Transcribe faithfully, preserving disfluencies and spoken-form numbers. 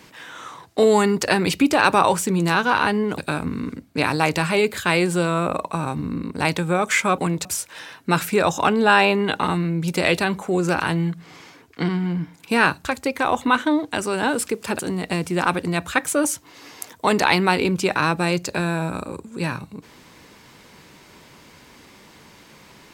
Und ähm, ich biete aber auch Seminare an, ähm, ja, leite Heilkreise, ähm, leite Workshops und mache viel auch online, ähm, biete Elternkurse an. Ähm, ja, Praktika auch machen. Also ne, es gibt halt in, äh, diese Arbeit in der Praxis und einmal eben die Arbeit, äh, ja,